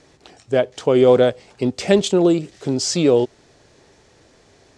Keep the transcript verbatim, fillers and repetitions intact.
that Toyota intentionally concealed